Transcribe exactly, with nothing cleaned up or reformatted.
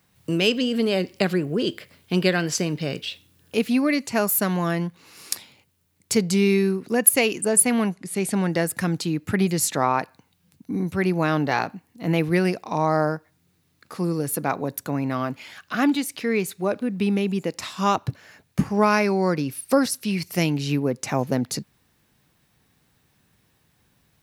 maybe even every week, and get on the same page. If you were to tell someone to do, let's say, let's say one, say someone does come to you pretty distraught, pretty wound up, and they really are clueless about what's going on. I'm just curious, what would be maybe the top priority, first few things you would tell them to?